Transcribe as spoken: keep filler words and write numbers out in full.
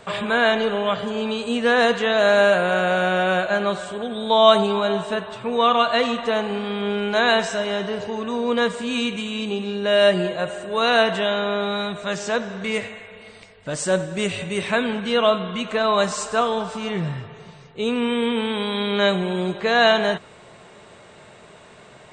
الرحمن الرحيم إذا جاء نصر الله والفتح ورأيت الناس يدخلون في دين الله أفواجا فسبح فسبح بحمد ربك واستغفره إنه كان